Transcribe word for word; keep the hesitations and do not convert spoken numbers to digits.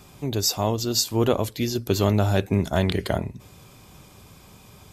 des Hauses wurde auf diese Besonderheiten eingegangen.